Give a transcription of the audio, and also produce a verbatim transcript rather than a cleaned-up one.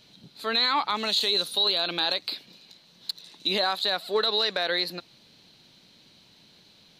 For now, I'm going to show you the fully automatic. You have to have four double A batteries.